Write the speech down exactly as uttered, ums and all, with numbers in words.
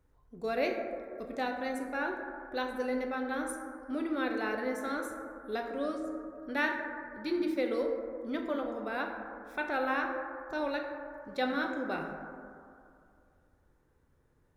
Gorée, hôpital principal, place de l'indépendance, monument de la renaissance, Lac Rose, Ndar, Dindi Felo, Niokolo-Koba, Fatala, Kaolack, Jama Touba.